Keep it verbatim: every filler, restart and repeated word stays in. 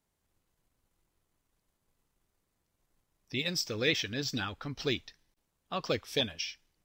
The installation is now complete. I'll click Finish.